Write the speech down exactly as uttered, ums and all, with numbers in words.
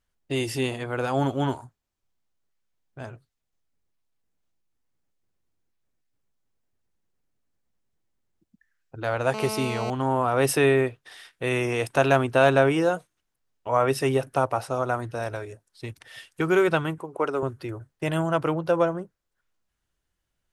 Sí, sí, es verdad, uno, uno. Claro. La verdad es que sí, uno a veces eh, está en la mitad de la vida o a veces ya está pasado la mitad de la vida. Sí. Yo creo que también concuerdo contigo. ¿Tienes una pregunta para mí?